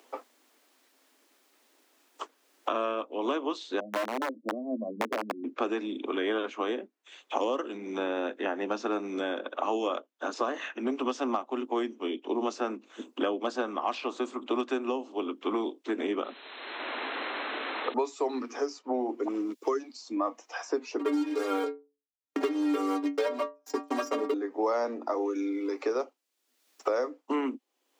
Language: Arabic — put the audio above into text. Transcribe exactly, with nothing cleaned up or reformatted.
آآ والله بُص، يعني أنا بصراحة معلوماتي عن البادل قليلة شوية، حوار إن يعني مثلًا هو صحيح إن أنتم مثلًا مع كل point بتقولوا مثلًا لو مثلًا عشرة صفر بتقولوا ten love والّا بتقولوا ten إيه بقى؟ بُص، هم بتحسبوا الpoints ما بتتحسبش بال بال زي ما بتحسبش مثلًا بالأجوان أو ال كده، فاهم؟ إمم.